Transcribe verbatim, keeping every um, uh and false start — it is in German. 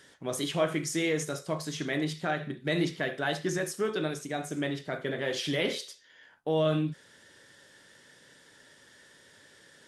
Und was ich häufig sehe, ist, dass toxische Männlichkeit mit Männlichkeit gleichgesetzt wird und dann ist die ganze Männlichkeit generell schlecht. Und